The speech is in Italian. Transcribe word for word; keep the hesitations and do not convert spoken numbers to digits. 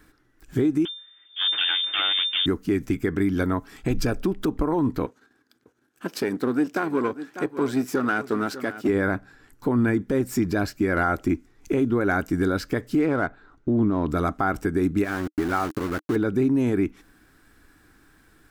Vedi gli occhietti che brillano? È già tutto pronto. Al centro del tavolo è posizionata una scacchiera con i pezzi già schierati e ai due lati della scacchiera, uno dalla parte dei bianchi e l'altro da quella dei neri,